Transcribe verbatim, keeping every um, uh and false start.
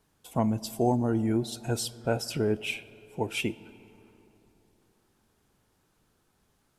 from its former use as pasturage for sheep.